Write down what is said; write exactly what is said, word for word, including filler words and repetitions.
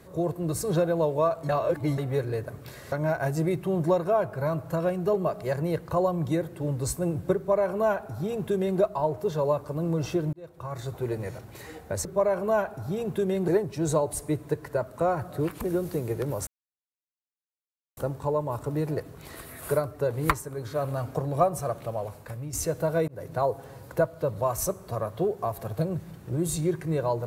қорытындысын жариялауға яғни беріледі. Жаңа әдеби туындыларға грант тағайындалмақ, яғни қаламгер туындысының бір парағына ең төменгі алты жалақының мөлшерінде қаржы төленеді. Мәселен, парағына ең төменгі жүз алпыс беттік кітапқа төрт миллион теңгеден астам қаламақы беріледі. Грантты министрлік жанынан құрылған сараптамалық комиссия тағайындайды. Ал кітапты басып тарату автордың өз еркіне қалдырылады.